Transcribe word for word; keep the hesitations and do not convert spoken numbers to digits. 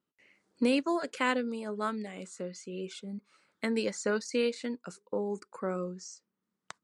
Naval Academy Alumni Association and the Association of Old Crows.